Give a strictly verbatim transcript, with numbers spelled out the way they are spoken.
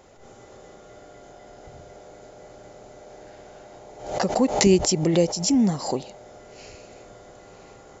какой ты эти блядь иди нахуй